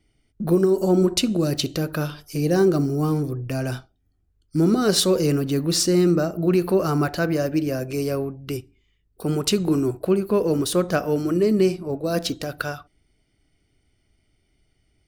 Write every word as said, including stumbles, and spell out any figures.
Guno omuti gwa kitaka era nga muwanvu ddala. Mu maaso eno gye gusemba guliko amatabi abiri ageeyawudde. Ku muti guno kuliko omusota omunene ogwa kitaka.